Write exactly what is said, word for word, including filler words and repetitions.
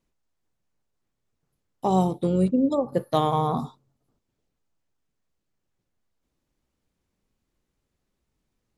아, 너무 힘들었겠다.